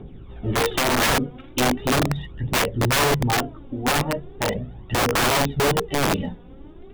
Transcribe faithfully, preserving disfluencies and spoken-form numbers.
The suburb includes the landmark Wyatt Bay and Rosewood area.